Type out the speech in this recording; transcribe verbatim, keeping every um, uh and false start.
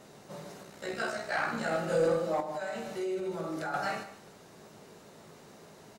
thì ta sẽ cảm nhận được một cái điều mình cảm thấy